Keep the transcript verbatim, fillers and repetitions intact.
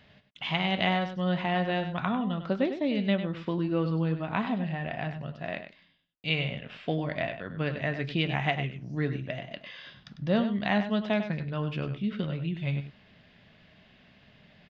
Had asthma, has asthma, I don't know, 'cause they say it never fully goes away, but I haven't had a asthma attack in forever, but as a kid, I had it really bad. Them asthma attacks ain't no joke, you feel like you can't